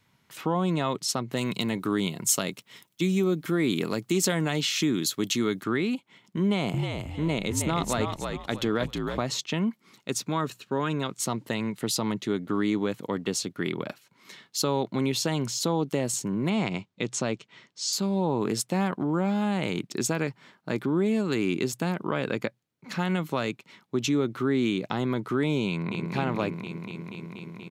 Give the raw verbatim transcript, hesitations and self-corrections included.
throwing out something in agreeance, like, do you agree? Like, these are nice shoes. Would you agree? Nah, nah, nah. It's, nah, not, it's like not like a direct, direct question. It's more of throwing out something for someone to agree with or disagree with. So when you're saying so desu ne, it's like, so, is that right? Is that a, like, really? Is that right? Like, a, kind of like, would you agree? I'm agreeing. Kind of like,